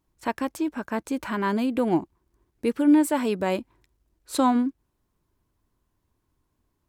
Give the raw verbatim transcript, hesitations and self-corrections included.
साखाथि फाखाथि थानानै दङ। बेफोरनो जाहैबाय सम,